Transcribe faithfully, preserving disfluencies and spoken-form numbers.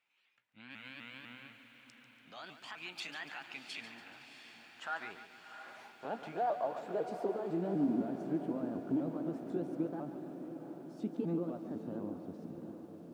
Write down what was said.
넌 파김치, 난 갓김치는가? 차비. 난 뒤가 억수같이 쏟아지는 말씀을 좋아해요. 그냥 봐도 스트레스가 다 씻기는 것 같아서요. 좋습니다.